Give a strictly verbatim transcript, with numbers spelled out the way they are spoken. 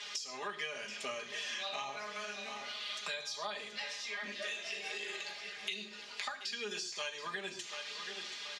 So we're good, but uh, that's right. In part two of this study, we're going to we're going to